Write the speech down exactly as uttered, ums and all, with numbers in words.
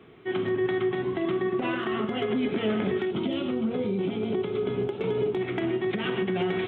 Down when we build Generally, dropping that